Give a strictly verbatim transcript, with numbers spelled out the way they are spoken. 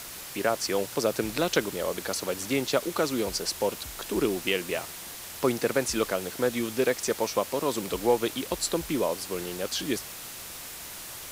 inspiracją. Poza tym, dlaczego miałaby kasować zdjęcia ukazujące sport, który uwielbia? Po interwencji lokalnych mediów dyrekcja poszła po rozum do głowy i odstąpiła od zwolnienia trzydziestu